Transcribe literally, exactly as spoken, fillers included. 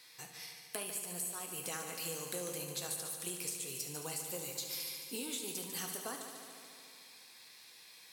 based in a slightly down-at-heel building just off Bleecker Street in the West Village, usually didn't have the budget.